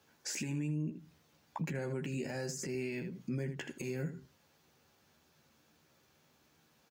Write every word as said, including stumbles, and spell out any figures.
Slimming gravity as they mid-air.